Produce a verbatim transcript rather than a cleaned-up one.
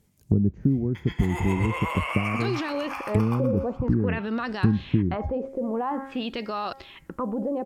When the true worshipers will worship the Father dojrzałych, w których właśnie skóra wymaga tej stymulacji, tego pobudzenia